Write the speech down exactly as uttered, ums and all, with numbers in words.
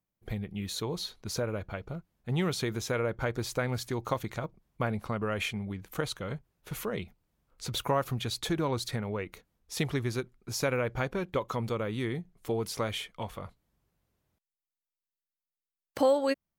independent news source, the Saturday paper, and you'll receive the Saturday paper's stainless steel coffee cup, made in collaboration with Fresco, for free. Subscribe from just two dollars ten a week. Simply visit thesaturdaypaper.com.au forward slash offer. Paul,